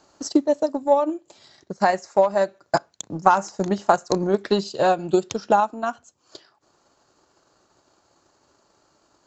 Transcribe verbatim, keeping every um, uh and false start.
Ist viel besser geworden. Das heißt, vorher, äh, war's für mich fast unmöglich, ähm, durchzuschlafen nachts.